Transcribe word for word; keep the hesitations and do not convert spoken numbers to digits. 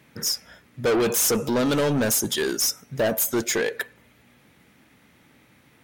But with subliminal messages, that's the trick.